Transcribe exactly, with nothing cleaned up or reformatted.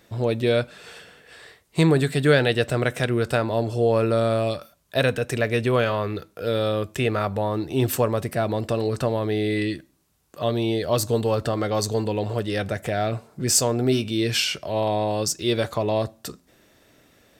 hogy én mondjuk egy olyan egyetemre kerültem, ahol eredetileg egy olyan témában, informatikában tanultam, ami, ami azt gondoltam, meg azt gondolom, hogy érdekel. Viszont mégis az évek alatt